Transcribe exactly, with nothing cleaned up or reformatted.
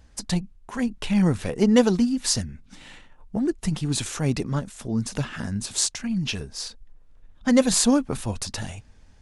to take great care of it. It never leaves him. One would think he was afraid it might fall into the hands of strangers. I never saw it before today.